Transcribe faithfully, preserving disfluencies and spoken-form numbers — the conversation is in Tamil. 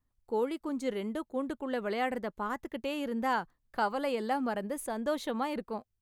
கோழி குஞ்சு ரெண்டும் கூண்டுக்குள்ள விளையாடுறத பாத்துக்கிட்டே இருந்தா கவலை எல்லாம் மறந்து சந்தோஷமா இருக்கும்.